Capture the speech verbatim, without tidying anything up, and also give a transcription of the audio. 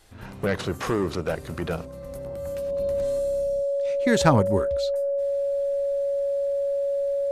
We actually proved that that could be done. Here's how it works.